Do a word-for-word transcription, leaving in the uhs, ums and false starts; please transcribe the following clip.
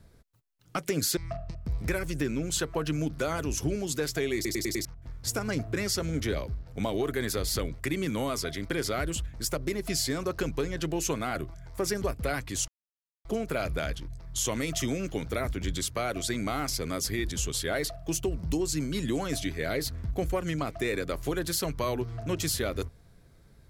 Atenção! Grave denúncia pode mudar os rumos desta eleição. Está na imprensa mundial. Uma organização criminosa de empresários está beneficiando a campanha de Bolsonaro, fazendo ataques contra Haddad. Somente um contrato de disparos em massa nas redes sociais custou doze milhões de reais, conforme matéria da Folha de São Paulo, noticiada